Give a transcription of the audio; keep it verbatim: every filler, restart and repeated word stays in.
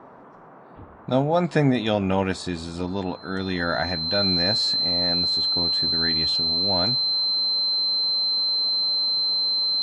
Now one thing that you'll notice is, is a little earlier I had done this, and let's just go to the radius of one.